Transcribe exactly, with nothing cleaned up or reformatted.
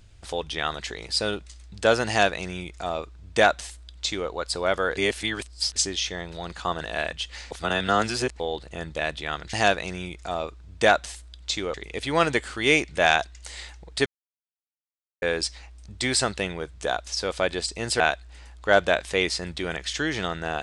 full geometry. So it doesn't have any uh, depth to it whatsoever. If you're is sharing one common edge, when I'm non-disabled and bad geometry, have any uh, depth to it. If you wanted to create that, typically is do something with depth. So if I just insert that, grab that face and do an extrusion on that,